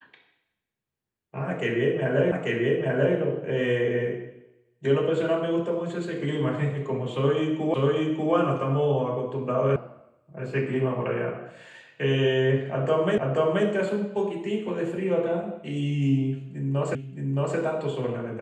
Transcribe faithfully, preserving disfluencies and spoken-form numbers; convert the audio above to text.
Ah, qué bien, me alegro, qué bien, me alegro. Eh, yo en lo personal me gusta mucho ese clima. Como soy cubano, estamos acostumbrados a ese clima por allá. Eh, actualmente hace un poquitico de frío acá y no hace, no hace tanto sol, la verdad.